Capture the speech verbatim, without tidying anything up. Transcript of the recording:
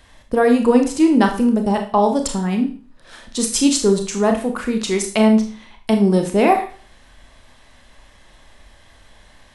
But are you going to do nothing but that all the time? Just teach those dreadful creatures and and live there?